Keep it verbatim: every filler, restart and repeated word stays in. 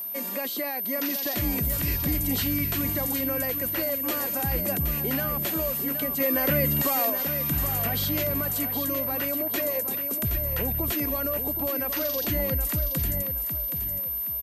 Shag, yeah, Mister Ease. Beating shit with a winner like a step mother. I got enough flows, you can generate power. Ashie machikulu vale mubebe. Ukufirwa no kupona fwevo tena.